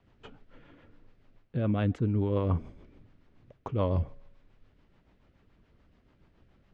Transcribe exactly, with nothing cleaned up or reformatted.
Er meinte nur, klar.